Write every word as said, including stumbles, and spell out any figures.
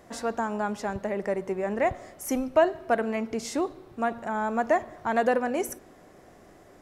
ಶಾಶ್ವತ ಅಂಗಾಂಶ ಅಂತ ಹೇಳಿ ಕರಿತೀವಿ. ಅಂದರೆ ಸಿಂಪಲ್ ಪರ್ಮನೆಂಟ್ ಟಿಶ್ಯೂ ಮತ್ತು ಅನದರ್ ಒನ್ ಈಸ್